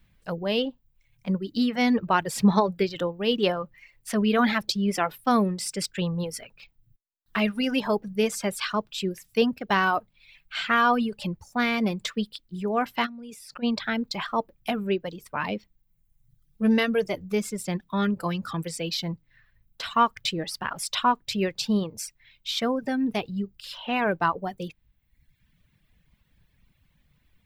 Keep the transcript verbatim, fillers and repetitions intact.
away. And we even bought a small digital radio so we don't have to use our phones to stream music. I really hope this has helped you think about how you can plan and tweak your family's screen time to help everybody thrive. Remember that this is an ongoing conversation. Talk to your spouse, talk to your teens. Show them that you care about what they